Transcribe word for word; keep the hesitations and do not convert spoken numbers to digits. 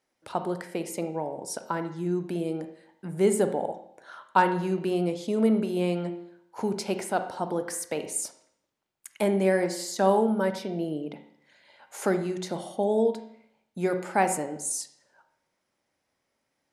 public-facing roles, on you being visible, on you being a human being who takes up public space. And there is so much need for you to hold your presence